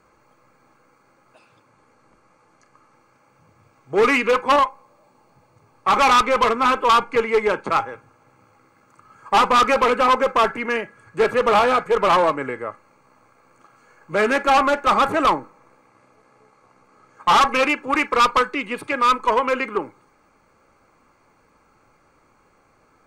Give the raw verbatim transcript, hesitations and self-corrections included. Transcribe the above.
बोली देखो अगर आगे बढ़ना है तो आपके लिए ये अच्छा है, आप आगे बढ़ जाओगे पार्टी में, जैसे बढ़ाया फिर बढ़ावा मिलेगा। मैंने कहा मैं कहां से लाऊं? आप मेरी पूरी प्रॉपर्टी जिसके नाम कहो मैं लिख लूं।